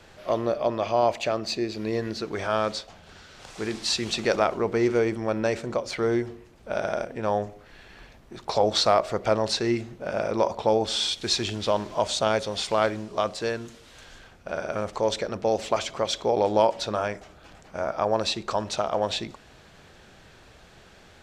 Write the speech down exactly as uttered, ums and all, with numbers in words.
On the on the half chances and the ins that we had, we didn't seem to get that rub either. Even when Nathan got through, uh, you know, it was close out for a penalty. Uh, a lot of close decisions on offsides, on sliding lads in, uh, and of course getting the ball flashed across goal a lot tonight. Uh, I want to see contact. I want to see.